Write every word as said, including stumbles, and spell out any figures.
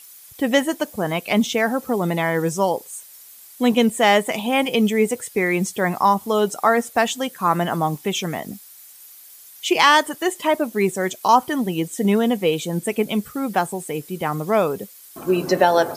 to visit the clinic and share her preliminary results. Lincoln says hand injuries experienced during offloads are especially common among fishermen. She adds that this type of research often leads to new innovations that can improve vessel safety down the road. We developed